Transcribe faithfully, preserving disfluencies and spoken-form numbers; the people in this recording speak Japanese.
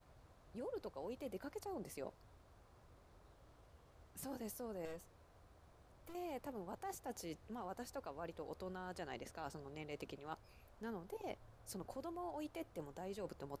夜とか置いて出かけちゃうんですよ。そうですそうです。で多分私たち、まあ私とか割と大人じゃないですか、その年齢的には。なのでその子供を置いてっても大丈夫と思っ